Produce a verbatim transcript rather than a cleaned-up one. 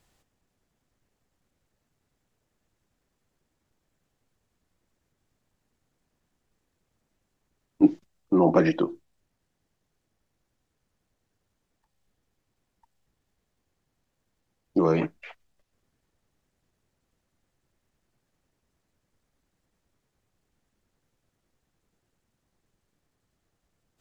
Non, pas du tout. Oui.